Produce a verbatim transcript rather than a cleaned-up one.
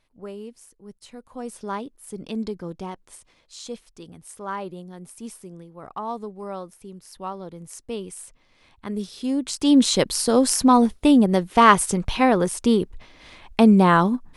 Waves with turquoise lights and indigo depths, shifting and sliding unceasingly where all the world seemed swallowed in space, and the huge steamship so small a thing in the vast and perilous deep. And now